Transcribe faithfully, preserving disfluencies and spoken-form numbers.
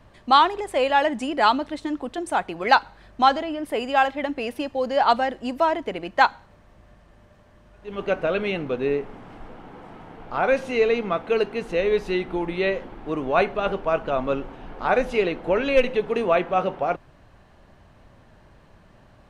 மாநில செயலாளர் ஜி ராமகிருஷ்ணன் குற்றம் சாட்டியுள்ளார். மதுரையில் செய்தியாளர்களிடம் பேசிய போது அவர் இவ்வாறு தெரிவித்தார். அதிமுக தலைமை என்பது அரசியலை மக்களுக்கு சேவை செய்யக்கூடிய ஒரு வாய்ப்பாக பார்க்காமல் அரசியலை கொள்ளையடிக்கக்கூடிய வாய்ப்பாக பார்க்க